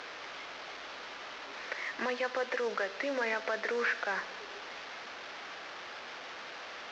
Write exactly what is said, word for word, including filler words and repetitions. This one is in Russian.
Моя подруга, ты моя подружка.